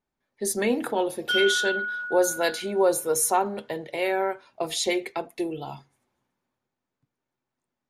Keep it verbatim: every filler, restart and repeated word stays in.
His main qualification was that he was the son and heir of Sheikh Abdullah.